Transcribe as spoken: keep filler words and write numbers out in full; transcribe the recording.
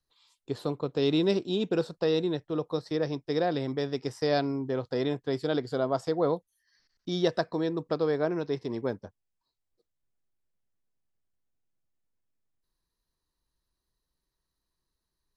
que son con tallarines, y, pero esos tallarines tú los consideras integrales en vez de que sean de los tallarines tradicionales, que son a base de huevo, y ya estás comiendo un plato vegano y no te diste ni cuenta.